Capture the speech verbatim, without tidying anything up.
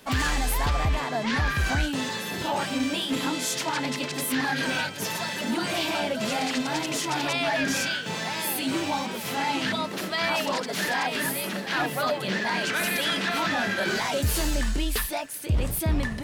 I'm honest, out, I got enough friends. Pardon me, I'm just trying to get this money back. You can have the game, I ain't trying to run shit. See, you want the fame, I roll the dice, I'm fucking nice. Come on the light. They tell me be sexy, they tell me be